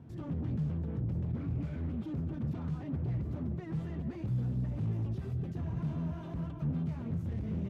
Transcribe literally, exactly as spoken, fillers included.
Jupiter and came to visit me. Her name is Jupiter from the galaxy.